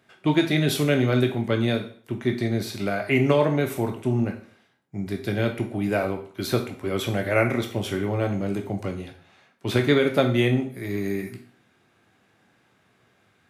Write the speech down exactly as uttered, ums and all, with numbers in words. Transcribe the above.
Tú que tienes un animal de compañía, tú que tienes la enorme fortuna de tener a tu cuidado, que sea tu cuidado, es una gran responsabilidad un animal de compañía, pues hay que ver también eh,